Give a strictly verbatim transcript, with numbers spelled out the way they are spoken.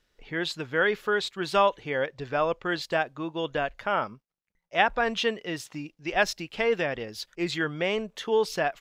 Here's the very first result here at developers dot google dot com. App Engine is the, the S D K that is, is your main tool set